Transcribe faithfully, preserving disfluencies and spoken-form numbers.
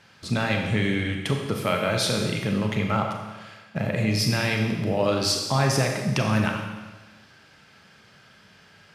His name who took the photo so that you can look him up. Uh, his name was Isaac Diner.